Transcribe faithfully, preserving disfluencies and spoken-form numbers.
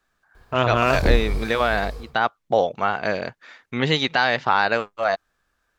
แบบอ่าฮะเออมันเรียกว่ากีตาร์โปร่งมาเออมันไม่ใช่กีตาร์ไฟฟ้าด้วย